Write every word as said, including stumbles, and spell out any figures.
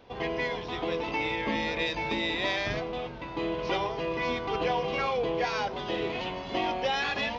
Music when they hear it in the air. Some people don't know God when they feel down in